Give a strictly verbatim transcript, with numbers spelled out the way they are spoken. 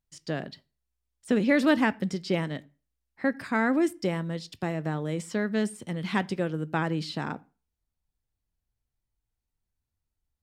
stood. So here's what happened to Janet. Her car was damaged by a valet service and it had to go to the body shop.